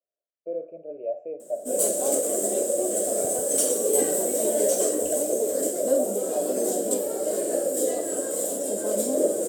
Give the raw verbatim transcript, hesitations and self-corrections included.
pero que en realidad se descarta de